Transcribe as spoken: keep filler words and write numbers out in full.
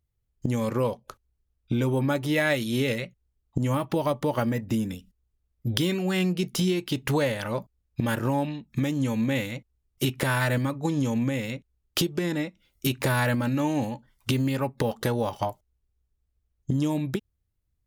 nyo rok, lobo ma gia iye nyo apokapoka me dini. Gin weng gitye ki twero marom me nyome i kare ma gunyome ki bene i kare ma nongo gimito poke woko. Nyom